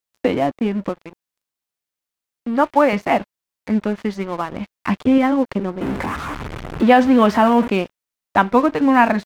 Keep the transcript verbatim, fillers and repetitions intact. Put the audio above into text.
ya tiempo. No puede ser. Entonces digo, vale, aquí hay algo que no me encaja. Y ya os digo, es algo que tampoco tengo una respuesta